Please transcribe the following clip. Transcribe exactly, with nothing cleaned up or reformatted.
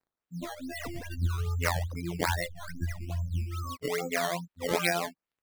Yo, you got it. Here we go. Here we go.